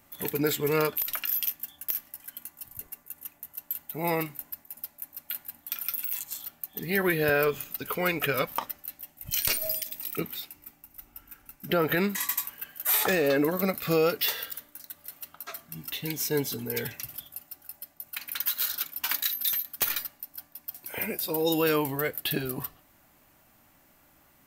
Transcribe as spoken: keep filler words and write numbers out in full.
Open this one up. Come on. And here we have the coin cup. Oops. Dunkin'. And we're going to put ten cents in there. And it's all the way over at two.